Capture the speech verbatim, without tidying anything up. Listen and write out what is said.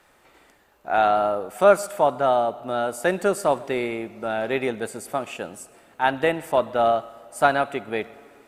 Uh, first for the uh, centers of the uh, radial basis functions and then for the synaptic weight